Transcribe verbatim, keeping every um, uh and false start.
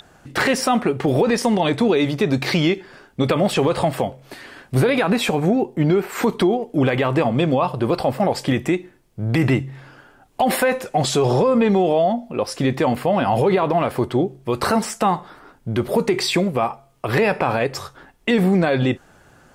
Très simple pour redescendre dans les tours et éviter de crier, notamment sur votre enfant. Vous allez garder sur vous une photo ou la garder en mémoire de votre enfant lorsqu'il était bébé. En fait, en se remémorant lorsqu'il était enfant et en regardant la photo, votre instinct de protection va réapparaître et vous n'allez